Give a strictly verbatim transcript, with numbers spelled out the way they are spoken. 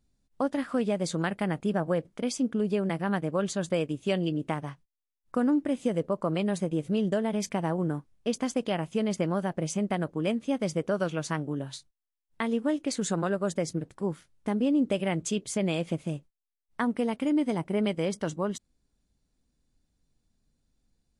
Otra joya de su marca nativa web tres incluye una gama de bolsos de edición limitada. Con un precio de poco menos de diez mil dólares cada uno, estas declaraciones de moda presentan opulencia desde todos los ángulos. Al igual que sus homólogos de Smrtkuf, también integran chips N F C. Aunque la creme de la creme de estos bolsos